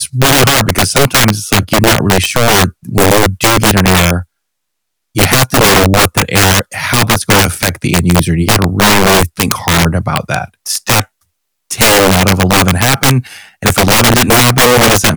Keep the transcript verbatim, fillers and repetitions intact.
really hard because sometimes it's like you're not really sure when you do get an error. You have to know what that error, how that's going to affect the end user. You got to really, really think hard about that. Step ten out of eleven happened, and if eleven didn't happen, what does that